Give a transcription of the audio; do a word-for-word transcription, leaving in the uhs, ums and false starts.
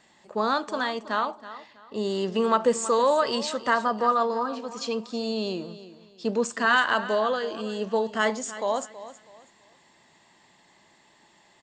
quanto, né, e tal. E vinha uma pessoa e chutava a bola longe, você tinha que, que buscar a bola e voltar de costas.